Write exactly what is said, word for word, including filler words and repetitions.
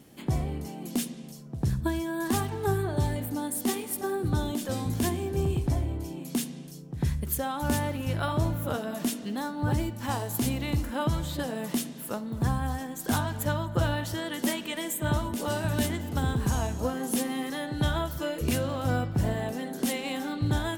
It's already over, and I'm way past eating kosher from last October. Should've taken it slower with my heart. Wasn't enough for you, apparently I'm not